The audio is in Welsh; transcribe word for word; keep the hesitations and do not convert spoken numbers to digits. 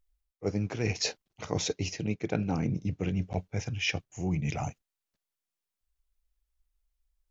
Roedd yn grêt, achos aethon ni gyda nain i brynu popeth yn y siop fwy neu lai.